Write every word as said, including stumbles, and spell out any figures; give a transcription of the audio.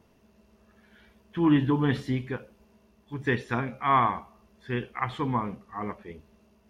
Tous les domestiques protestant: — Ah! c'est assommant, à la fin.